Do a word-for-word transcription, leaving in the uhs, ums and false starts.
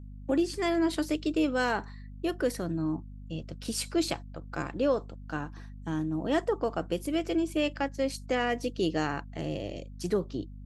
オリジナルの書籍ではよくその、えーと、寄宿舎とか寮とかあの親と子が別々に生活した時期が、えー、児童期